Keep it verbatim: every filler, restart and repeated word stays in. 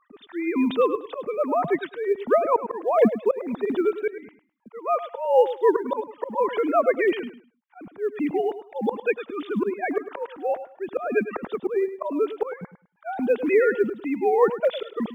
Streams of the Atlantic States ran over wide plains into the sea. Their last falls were remote from ocean navigation, and their people, almost exclusively agricultural, resided principally on this plain, and as near to the seaboard as